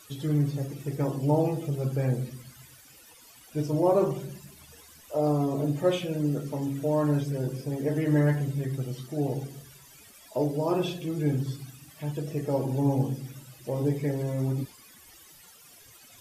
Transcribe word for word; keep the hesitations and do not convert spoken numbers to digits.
just doing this, you have to take out loan from the bank. There's a lot of uh, impression from foreigners that saying every American pays for the school. A lot of students have to take out loans, or they can.